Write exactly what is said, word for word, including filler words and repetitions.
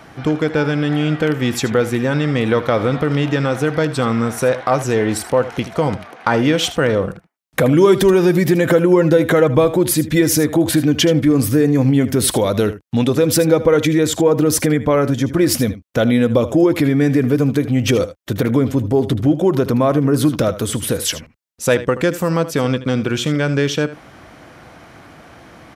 Duket edhe në një intervistë që braziliani Melo ka dhënë për median azerbajdxanase azerisport pikë com. Ai është shprehur: Kam luajtur edhe vitin e kaluar ndaj Karabakut si pjesë e Kuksit në Champions dhe e njoh mirë këtë skuadër. Mund të them se nga paraqitja e skuadrës kemi para të që prisnim. Tani në Baku e kemi mendjen vetëm tek një gjë, të tregojmë futboll të bukur dhe të marrim rezultat të suksesshëm. Sa i përket formacionit në ndryshim nga ndeshja